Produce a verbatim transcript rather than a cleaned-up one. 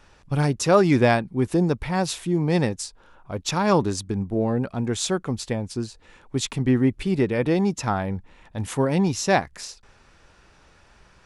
But I tell you that within the past few minutes, a child has been born under circumstances which can be repeated at any time and for any sex.